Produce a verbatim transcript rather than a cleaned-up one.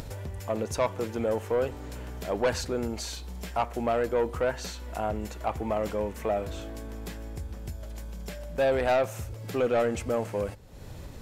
On the top of the Milfoy, uh, Westland's apple marigold cress and apple marigold flowers. There we have blood orange Milfoy.